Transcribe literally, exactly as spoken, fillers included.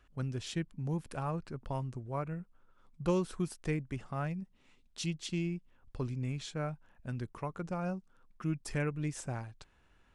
When the ship moved out upon the water, those who stayed behind, Gigi, Polynesia, and the crocodile, grew terribly sad.